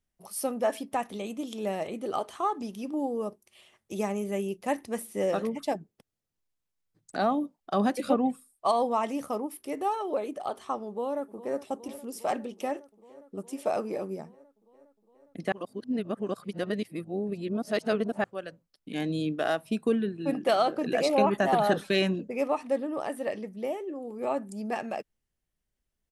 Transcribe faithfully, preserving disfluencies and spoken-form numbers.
خصوصا بقى في بتاعة العيد ال- عيد الأضحى بيجيبوا يعني زي كارت بس خروف. خشب. اه، او هاتي خروف. اه وعليه خروف كده وعيد أضحى مبارك وكده، تحطي الفلوس في قلب الكارت. لطيفة قوي قوي يعني. انت عارفه المفروض ان يبقى الاخ بيتبادل في ابوه ويجي ما ساعتها اولادنا في ولد، يعني بقى في كل كنت اه ال- كنت جايبة الاشكال بتاعت واحدة الخرفان. كنت جايبة واحدة لونه أزرق لبلال وبيقعد يمقمق